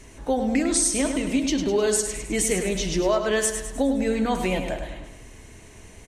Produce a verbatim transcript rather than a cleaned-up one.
com mil cento e vinte e duas e servente de obras com mil e noventa.